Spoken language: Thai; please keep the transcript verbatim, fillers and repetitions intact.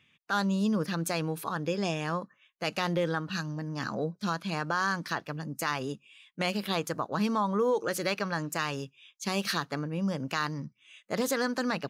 ตอนนี้หนูทำใจ move on ได้แล้วแต่การเดินลำพังมันเหงาท้อแท้บ้างขาดกำลังใจแม้ใครๆจะบอกว่าให้มองลูกแล้วจะได้กำลังใจใช่ค่ะแต่มันไม่เหมือนกันแต่ถ้าจะเริ่มต้นใหม่กับ